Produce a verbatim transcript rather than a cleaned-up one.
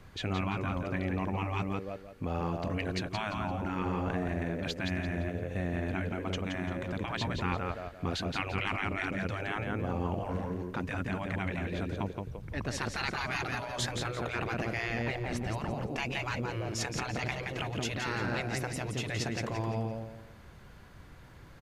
izan bat, egin normal bat, ba, turbinatzeko, beste erabilpen batzuk egiteko, baizik eta zentral nuklearra behar dituenean, hor kantitate hauek erabili izateko. Eta zertarako behar dugu zentral nuklear batek hainbeste hor urtegi bat zentraletek hain metro gutxira, hain distantzia gutxira izateko?